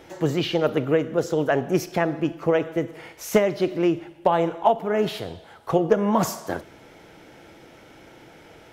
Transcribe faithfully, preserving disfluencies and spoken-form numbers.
position of the great vessel, and this can be corrected surgically by an operation called the mustard.